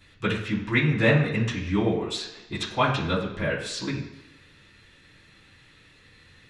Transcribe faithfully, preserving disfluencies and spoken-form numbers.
But if you bring them into yours, it's quite another pair of sleep.